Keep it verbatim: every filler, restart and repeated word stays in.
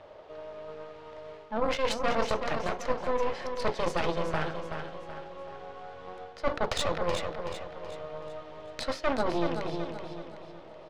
A můžeš se rozeptat na cokoliv, co tě zajímá. Co potřebuješ? Co se mu líbí?